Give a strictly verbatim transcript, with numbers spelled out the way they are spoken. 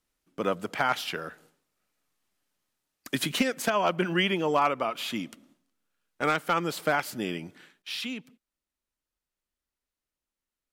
but of the pasture. If you can't tell, I've been reading a lot about sheep, and I found this fascinating. Sheep